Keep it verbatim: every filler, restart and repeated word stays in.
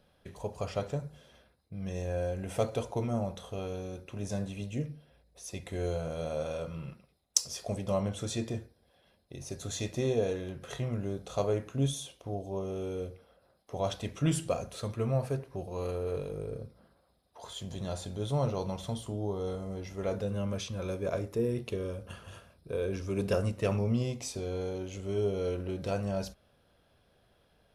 est propre à chacun. Mais euh, le facteur commun entre euh, tous les individus, c'est que euh, c'est qu'on vit dans la même société. Et cette société, elle prime le travail plus pour, euh, pour acheter plus, bah, tout simplement en fait, pour, euh, pour subvenir à ses besoins. Genre dans le sens où euh, je veux la dernière machine à laver high-tech, euh, euh, je veux le dernier Thermomix, euh, je veux euh, le dernier aspirateur.